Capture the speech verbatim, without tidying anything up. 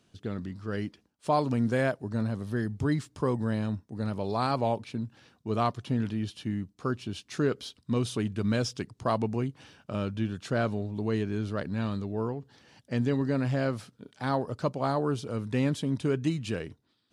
is going to be great. Following that, we're going to have a very brief program. We're going to have a live auction with opportunities to purchase trips, mostly domestic probably, uh, due to travel the way it is right now in the world. And then we're going to have hour, a couple hours of dancing to a D J.